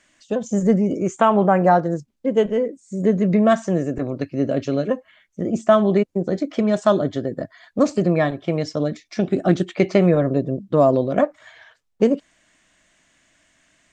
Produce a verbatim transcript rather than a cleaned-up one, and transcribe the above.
İstiyorum. Siz dedi İstanbul'dan geldiniz dedi. Siz dedi bilmezsiniz dedi buradaki dedi acıları. Siz İstanbul'da yediğiniz acı kimyasal acı dedi. Nasıl dedim yani kimyasal acı? Çünkü acı tüketemiyorum dedim doğal olarak. Dedi